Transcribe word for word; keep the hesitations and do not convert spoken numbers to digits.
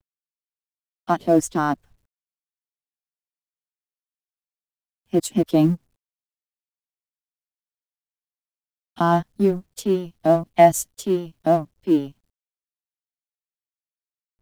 Auto stop. Hitchhiking. A U T O S T O P.